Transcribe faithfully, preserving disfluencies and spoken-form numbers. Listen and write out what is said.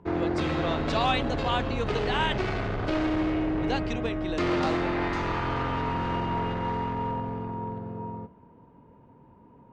children, join the party of the dad. இதான் கிருபையின் கீழ இருக்கிற ஆள்.